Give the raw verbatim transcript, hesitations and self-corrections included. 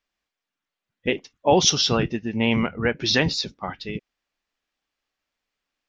It also selected the name Representative Party.